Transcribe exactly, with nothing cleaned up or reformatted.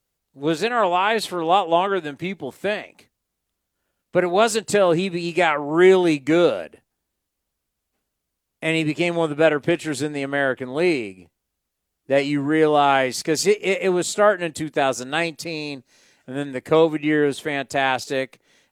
was in our lives for a lot longer than people think. But it wasn't until he, he got really good and he became one of the better pitchers in the American League that you realize, because it, it, it was starting in two thousand nineteen, and then the COVID year was fantastic.